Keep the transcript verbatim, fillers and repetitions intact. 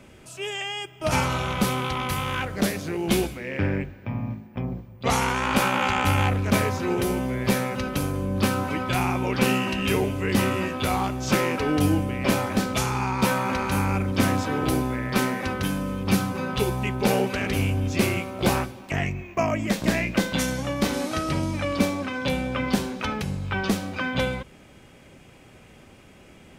Și par greșume, par greșume, uitavo-li un verità cerume, par greșume, tutti i pomeriggi qua che boia che